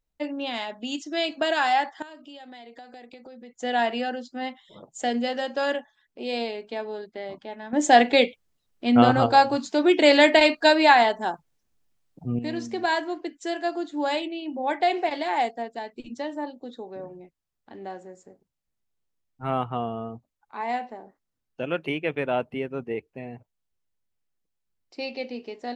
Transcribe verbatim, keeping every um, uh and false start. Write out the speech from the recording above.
नहीं आया। बीच में एक बार आया था कि अमेरिका करके कोई पिक्चर आ रही है और उसमें संजय दत्त और ये क्या बोलते हैं, क्या नाम है, सर्किट, इन हाँ दोनों हाँ। का कुछ तो भी ट्रेलर टाइप का भी आया था। फिर उसके हम्म। बाद वो पिक्चर का कुछ हुआ ही नहीं, बहुत टाइम पहले आया था, चार तीन चार साल कुछ हो गए होंगे अंदाजे से। हाँ हाँ। आया था। चलो ठीक है, फिर आती है तो देखते हैं। ठीक है ठीक है, चल।